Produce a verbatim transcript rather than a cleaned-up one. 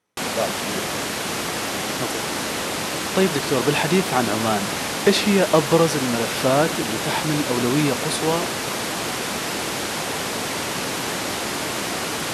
طيب دكتور، بالحديث عن عمان، إيش هي أبرز الملفات اللي تحمل أولوية قصوى